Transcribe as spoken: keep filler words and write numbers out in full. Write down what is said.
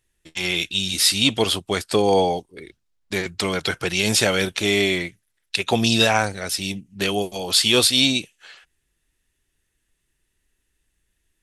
Eh, y sí, por supuesto, eh, dentro de tu experiencia, ver qué, qué comida así debo sí o sí